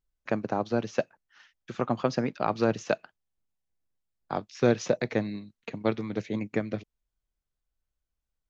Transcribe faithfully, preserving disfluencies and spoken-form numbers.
كان بتاع عبد الظاهر السقا. شوف رقم خمسة مين؟ عبد الظاهر السقا. عبد الظاهر السقا كان كان برضو من المدافعين الجامدة.